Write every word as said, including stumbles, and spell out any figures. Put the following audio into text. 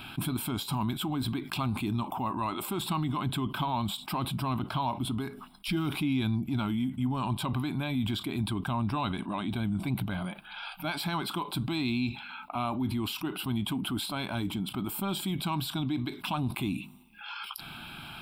For the first time, it's always a bit clunky and not quite right. The first time you got into a car and tried to drive a car, it was a bit jerky and, you know, you, you weren't on top of it. Now you just get into a car and drive it, right? You don't even think about it. That's how it's got to be uh, with your scripts when you talk to estate agents. But the first few times it's going to be a bit clunky.